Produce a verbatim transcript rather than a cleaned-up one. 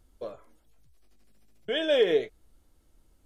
Felix!